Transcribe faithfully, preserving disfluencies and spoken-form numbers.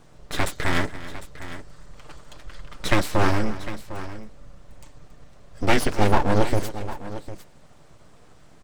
Test pat. Test line. Basically what we're looking for.